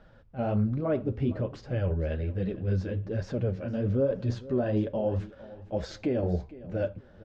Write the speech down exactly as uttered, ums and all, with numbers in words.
um, like the Peacock's Tail, really, that it was a, a sort of an overt display of of skill that